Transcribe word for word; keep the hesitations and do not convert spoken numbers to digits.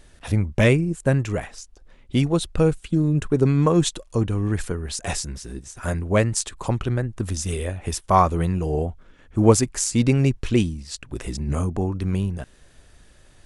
Having bathed and dressed, he was perfumed with the most odoriferous essences, and went to compliment the vizier, his father-in-law, who was exceedingly pleased with his noble demeanour.